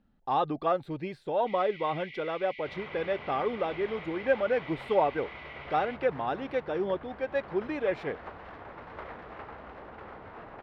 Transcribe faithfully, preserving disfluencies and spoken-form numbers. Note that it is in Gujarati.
આ દુકાન સુધી સો માઈલ વાહન ચલાવ્યા પછી તેને તાળું લાગેલું જોઈને મને ગુસ્સો આવ્યો, કારણ કે માલિકે કહ્યું હતું કે તે ખુલ્લી રહેશે.